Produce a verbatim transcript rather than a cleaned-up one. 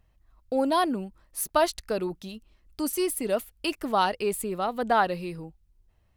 ਉਨ੍ਹਾਂ ਨੂੰ ਸਪਸ਼ਟ ਕਰੋ ਕਿ ਤੁਸੀਂ ਸਿਰਫ਼ ਇੱਕ ਵਾਰ ਇਹ ਸੇਵਾ ਵਧਾ ਰਹੇ ਹੋ।